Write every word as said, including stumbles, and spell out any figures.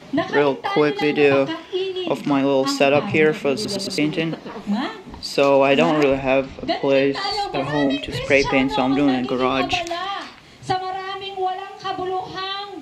real quick video of my little setup here for the painting. So I don't really have a place at home to spray paint, so I'm doing it in a garage.